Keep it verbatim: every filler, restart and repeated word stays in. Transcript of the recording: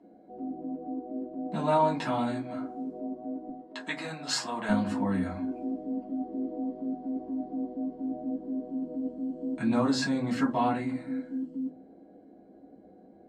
allowing time to begin to slow down for you, and noticing if your body